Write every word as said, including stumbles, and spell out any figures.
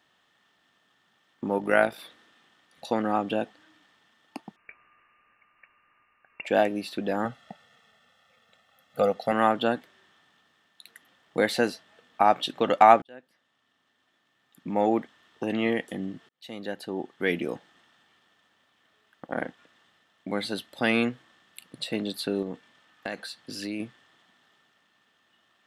MoGraph, cloner object. Drag these two down. Go to cloner object. Where it says object, go to object, mode, linear, and change that to radial. Alright. Where it says plane, change it to X Z.